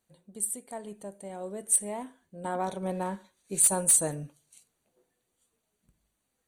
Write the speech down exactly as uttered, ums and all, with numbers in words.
bizi-kalitatea hobetzea nabarmena izan zen.